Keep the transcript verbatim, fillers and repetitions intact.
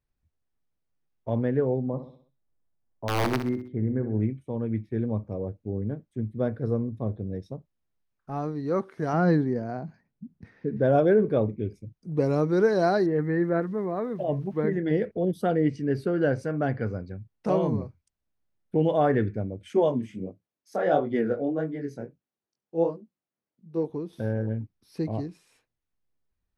Amele olmaz. A'lı bir kelime bulayım. Sonra bitirelim hatta bak bu oyunu. Çünkü ben kazandım farkındaysam. Abi yok ya, hayır ya. Berabere mi kaldık yoksa? Berabere ya, yemeği vermem abi. Tamam, bu Ben kelimeyi on saniye içinde söylersen ben kazanacağım. Tamam mı? tamam. Sonu A ile biten bak. Şu an düşünüyor. Say abi geriden. Ondan geri say. on, dokuz, Ee, A, sekiz,